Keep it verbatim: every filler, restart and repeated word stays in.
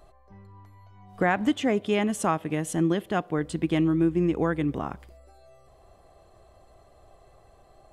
Grab the trachea and esophagus and lift upward to begin removing the organ block.